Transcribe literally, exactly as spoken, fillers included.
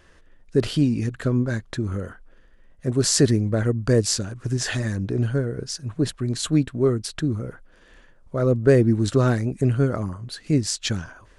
that he had come back to her, and was sitting by her bedside with his hand in hers and whispering sweet words to her, while a baby was lying in her arms, his child.